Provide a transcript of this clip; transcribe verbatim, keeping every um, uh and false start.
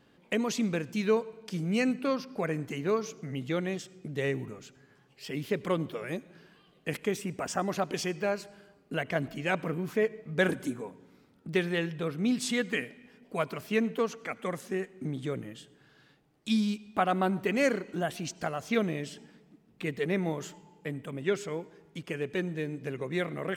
Hemos invertido quinientos cuarenta y dos millones de euros. Se dice pronto, ¿eh? Es que si pasamos a pesetas, la cantidad produce vértigo. Desde el dos mil siete, cuatrocientos catorce millones. Y para mantener las instalaciones que tenemos en Tomelloso y que dependen del Gobierno regional,